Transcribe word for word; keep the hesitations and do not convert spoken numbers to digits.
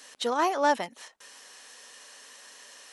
July eleventh.